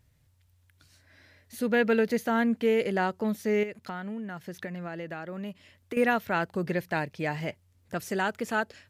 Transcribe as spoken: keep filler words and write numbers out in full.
सूबे बलूचिस्तान के इलाकों से कानून नाफिज करने वाले इदारों ने तेरह अफराद को गिरफ्तार किया है। तफसीलात के साथ